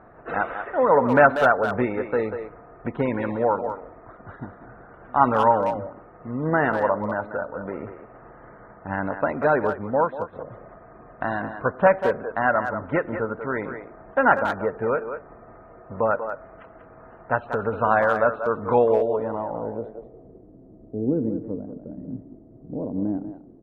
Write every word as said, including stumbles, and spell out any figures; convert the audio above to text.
Now, you know what a mess that would be if they became immortal on their own. Man, what a mess that would be. And uh, thank God He was merciful and protected Adam from getting to the tree. They're not going to get to it, but that's their desire, that's their goal, you know. They're just living for that thing. What a mess.